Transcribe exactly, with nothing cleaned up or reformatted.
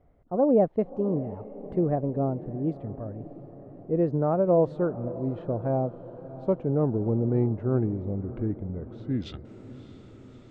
Although we have fifteen now, two having gone for the Eastern Party, it is not at all certain that we shall have such a number when the main journey is undertaken next season.